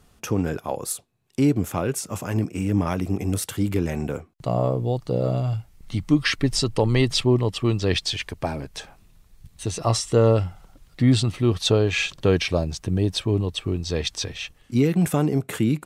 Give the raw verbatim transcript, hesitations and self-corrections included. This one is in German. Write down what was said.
Tunnel aus. Ebenfalls auf einem ehemaligen Industriegelände. Da wurde die Bugspitze der M E zweihundertzweiundsechzig gebaut. Das erste Düsenflugzeug Deutschlands, der M E zweihundertzweiundsechzig. Irgendwann im Krieg